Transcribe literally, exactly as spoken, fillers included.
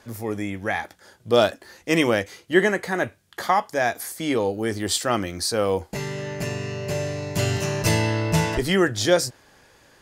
for the rap. But anyway, you're gonna kind of cop that feel with your strumming. So if you were just